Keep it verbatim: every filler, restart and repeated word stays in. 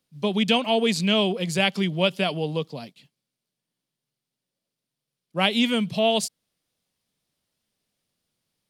but we don't always know exactly what that will look like. Right? Even Paul